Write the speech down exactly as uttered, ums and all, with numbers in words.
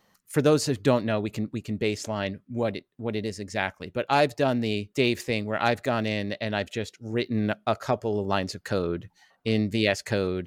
For those who don't know, we can we can baseline what it, what it is exactly. But I've done the Dave thing where I've gone in and I've just written a couple of lines of code in V S Code